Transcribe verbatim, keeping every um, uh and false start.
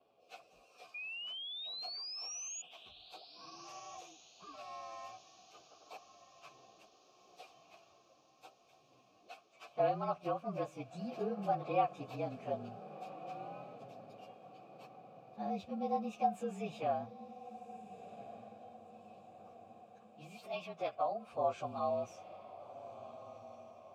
Ich habe immer noch die Hoffnung, dass wir die irgendwann reaktivieren können. Aber ich bin mir da nicht ganz so sicher. Wie sieht es eigentlich mit der Baumforschung aus?